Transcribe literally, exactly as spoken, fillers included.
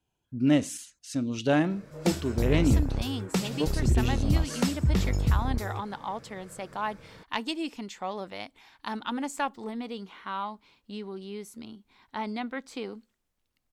Днес се нуждаем от уверение, че Бог се грижи за нас. On the altar and say, God, I give you control of it. Um, I'm going to stop limiting how you will use me. Uh, number two,